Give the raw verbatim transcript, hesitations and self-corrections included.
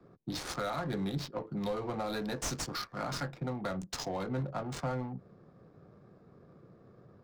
Ich frage mich, ob neuronale Netze zur Spracherkennung beim Träumen anfangen.